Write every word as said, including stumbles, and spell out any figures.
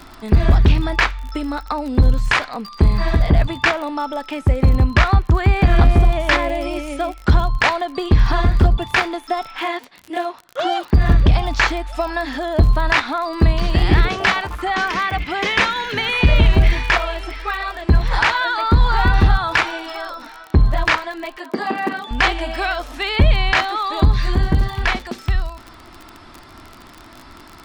Why can't my be my own little something that every girl on my block can't say they done bumped with? I'm so tired of these so-called wanna be hardcore pretenders that have no clue. Gain a chick from the hood, find a homie. I ain't gotta tell how to put it on me. Boys around and know how to make a girl feel. That wanna make a girl, make a girl feel.